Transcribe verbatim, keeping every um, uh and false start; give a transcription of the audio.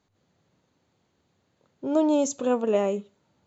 ну не исправляй